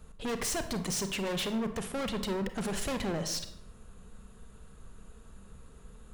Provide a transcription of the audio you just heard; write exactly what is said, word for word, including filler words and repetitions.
He accepted the situation with the fortitude of a fatalist.